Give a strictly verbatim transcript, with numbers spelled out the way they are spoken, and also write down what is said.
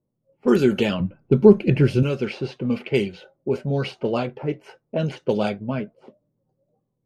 Further down, the brook enters another system of caves, with more stalactites and stalagmites.